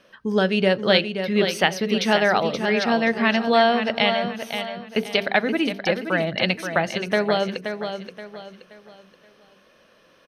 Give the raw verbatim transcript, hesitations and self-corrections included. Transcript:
lovey-dovey, like to be obsessed with each other, all over each other kind of love. And it's, and it's different. Everybody's different and expresses their love